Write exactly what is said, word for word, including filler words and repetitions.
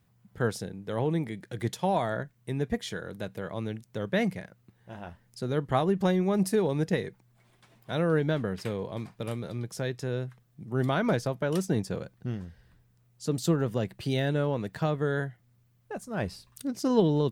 person. They're holding a, a guitar in the picture that they're on their, their Bandcamp. Uh-huh. So they're probably playing one too on the tape. I don't remember, so I'm but I'm I'm excited to remind myself by listening to it. Hmm. Some sort of like piano on the cover. That's nice. It's a little little